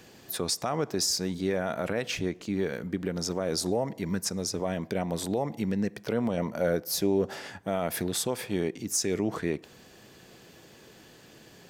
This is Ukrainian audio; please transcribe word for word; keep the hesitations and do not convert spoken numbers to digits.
цього ставитись. Є речі, які Біблія називає злом, і ми це називаємо прямо злом, і ми не підтримуємо цю філософію і ці рухи.